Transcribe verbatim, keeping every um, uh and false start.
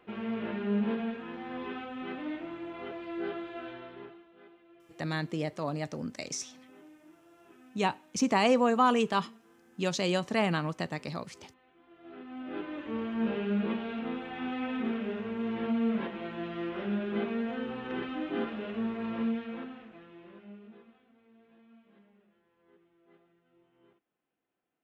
Tämän tietoon ja tunteisiin. Ja sitä ei voi valita, jos ei ole treenannut tätä kehoyhteyttä.